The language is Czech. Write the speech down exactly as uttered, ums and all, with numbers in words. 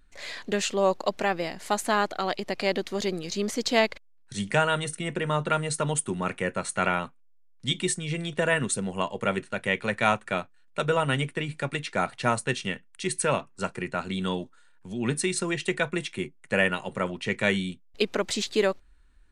Došlo k opravě fasád, ale i také dotvoření římsiček, říká náměstkyně primátora města Mostu Markéta Stará. Díky snížení terénu se mohla opravit také klekátka. Ta byla na některých kapličkách částečně či zcela zakryta hlínou. V ulici jsou ještě kapličky, které na opravu čekají. I pro příští rok